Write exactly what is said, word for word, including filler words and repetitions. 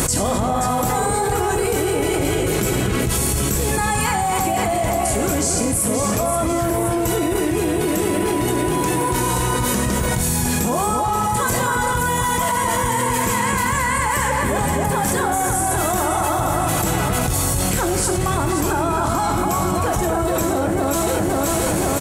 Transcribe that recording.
저분이 나에게 주신 선물